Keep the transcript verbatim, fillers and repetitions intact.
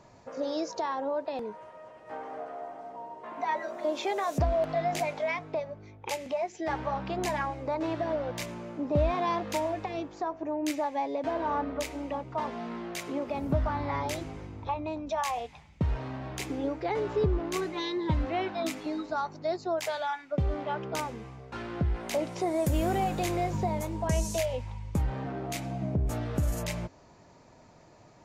three-star hotel. The location of the hotel is attractive and guests love walking around the neighborhood. There are four types of rooms available on booking dot com. You can book online and enjoy it. You can see more than one hundred reviews of this hotel on booking dot com. Its review rating is seven point eight.